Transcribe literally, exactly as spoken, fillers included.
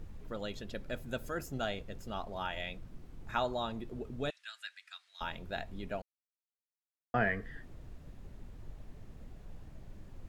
relationship, if the first night it's not lying, how long, when does it become lying that you don't lying?